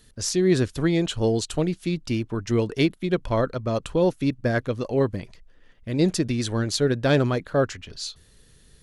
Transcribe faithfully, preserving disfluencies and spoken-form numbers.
A series of three inch holes twenty feet deep were drilled eight feet apart about twelve feet back of the ore bank, and into these were inserted dynamite cartridges.